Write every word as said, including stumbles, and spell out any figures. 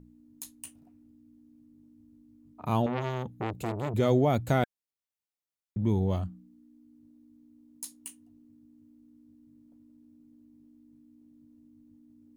Àwọn òkè gíga wà káàkiri àdúgbò wa.